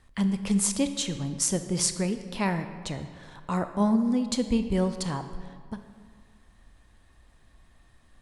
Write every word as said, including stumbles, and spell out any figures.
And the constituents of this great character are only to be built up